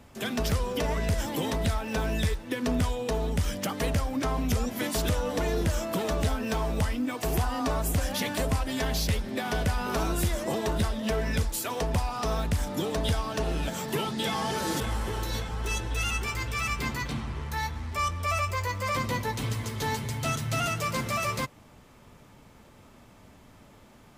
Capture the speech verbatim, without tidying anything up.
Control, yeah. Go y'all and let them know. Drop it down and move it slow. Go y'all and wind up fast. Shake your body and shake that ass. Oh y'all, you look so bad. Go y'all, go y'all.